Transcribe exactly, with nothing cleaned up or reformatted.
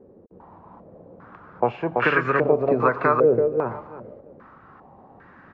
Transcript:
Ошибка разработки заказа.